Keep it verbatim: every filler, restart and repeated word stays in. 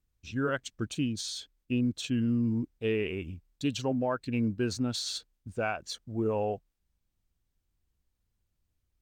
your expertise into a digital marketing business that will